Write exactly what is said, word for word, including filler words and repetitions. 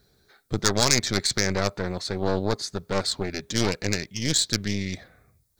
But they're wanting to expand out there, and they'll say, well, what's the best way to do it? And it used to be